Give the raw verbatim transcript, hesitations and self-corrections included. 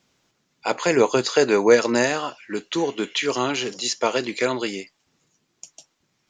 Après le retrait de Werner, le Tour de Thuringe disparaît du calendrier.